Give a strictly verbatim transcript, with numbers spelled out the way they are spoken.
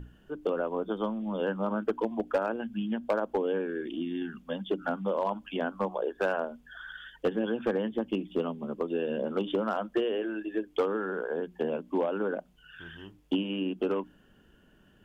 Por eso son eh, nuevamente convocadas las niñas para poder ir mencionando o ampliando esa esas referencias que hicieron, bueno, porque lo hicieron antes el director este, actual, ¿verdad? Uh-huh. Y pero